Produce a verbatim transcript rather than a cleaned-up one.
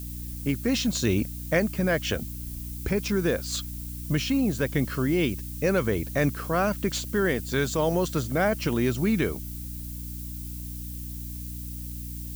Efficiency and connection. Picture this: machines that can create, innovate, and craft experiences almost as naturally as we do.